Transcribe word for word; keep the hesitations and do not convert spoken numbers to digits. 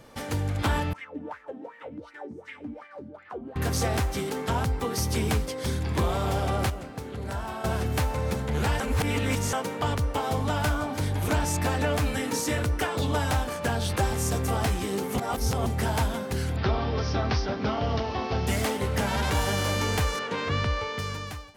Взять и отпустить, больно. Разделиться пополам в раскаленных зеркалах, дождаться твоего звонка голосом с одного берега.